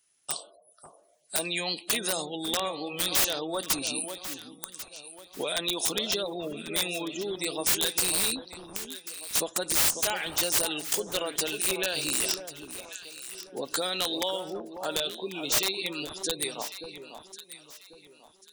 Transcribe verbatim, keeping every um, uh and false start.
أن ينقذه الله من شهوته وأن يخرجه من وجود غفلته فقد استعجز القدرة الإلهية، وكان الله على كل شيء مقتدرا.